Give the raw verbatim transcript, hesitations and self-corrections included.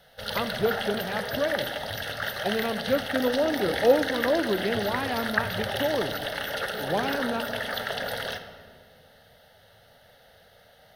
I'm just going to have prayer. And then I'm just going to wonder over and over again why I'm not victorious. Why I'm not